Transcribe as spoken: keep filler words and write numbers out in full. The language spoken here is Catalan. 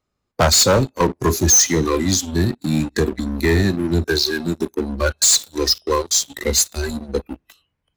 Passà al professionalisme i intervingué en una desena de combats, en els quals restà imbatut.